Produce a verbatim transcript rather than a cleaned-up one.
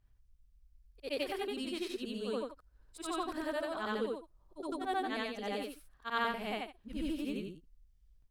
এখানে বিদেশি বিনিয়োগ, চোখধাঁধানো আলো, উগ্র নাইট লাইফ আর হ্যাঁ ভিভিডি।